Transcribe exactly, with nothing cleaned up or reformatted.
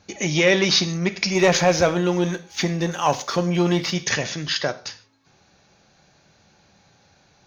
jährlichen Mitgliederversammlungen finden auf Community-Treffen statt.